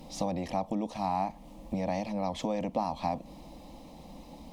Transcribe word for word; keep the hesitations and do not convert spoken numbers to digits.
สวัสดีครับคุณลูกค้ามีอะไรให้ทางเราช่วยหรือเปล่าครับ